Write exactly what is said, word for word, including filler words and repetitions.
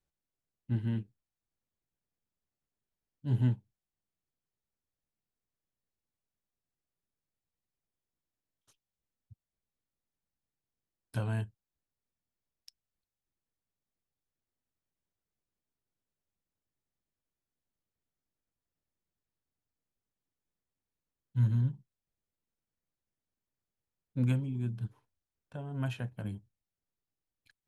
مهم. مهم. تمام. مهم. جميل جدا. تمام، ماشي يا كريم.